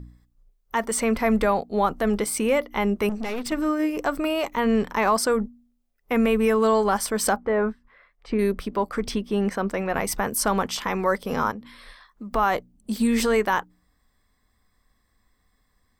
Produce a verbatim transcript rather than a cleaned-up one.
at the same time don't want them to see it and think negatively of me. And I also am maybe a little less receptive to people critiquing something that I spent so much time working on. But usually that